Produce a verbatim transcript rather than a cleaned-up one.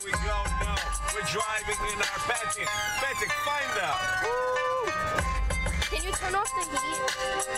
We go now. We're driving in our Patek. Patek, find out. Woo! Can you turn off the heat?